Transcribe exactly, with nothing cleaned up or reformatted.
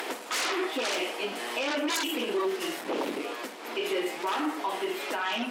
chairs in every single piece. It is one of its time